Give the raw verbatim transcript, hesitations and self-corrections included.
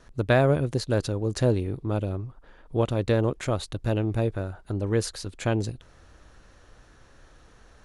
The bearer of this letter will tell you, madame, what I dare not trust to pen and paper, and the risks of transit.